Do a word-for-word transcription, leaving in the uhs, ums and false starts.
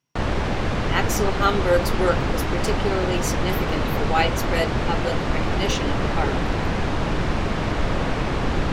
Axel Hamburg's work was particularly significant for widespread public recognition of the park.